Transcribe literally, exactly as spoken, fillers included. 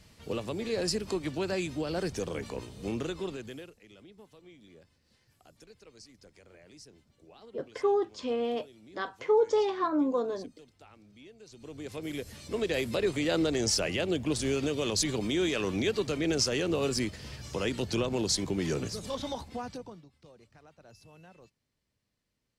o la familia de circo que pueda igualar este récord. Un récord de tener en la misma familia a tres trapezistas que realicen cuádruples. 표제, 나 표제하는 거는 también de su propia familia. No, mira, hay varios que ya andan ensayando, incluso yo tengo a los hijos míos y a los nietos también ensayando a ver si por ahí postulamos los cinco millones. Nosotros somos cuatro conductores, Carla Tarazona, Ros